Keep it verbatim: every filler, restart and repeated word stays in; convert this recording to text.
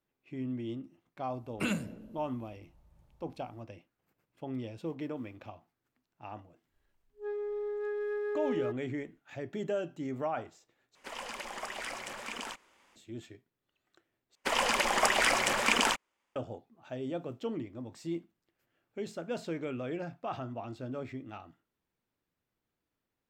勸勉、教導、安慰、督責我哋。奉耶穌基督名求，阿門。羔羊嘅血係 Peter de Vries 小說。係一個中年嘅牧師，佢十一歲嘅女咧不幸患上咗血癌。